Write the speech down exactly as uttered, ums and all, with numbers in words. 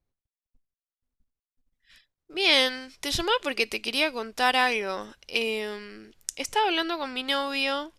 Bien, te llamaba porque te quería contar algo. Em, estaba hablando con mi novio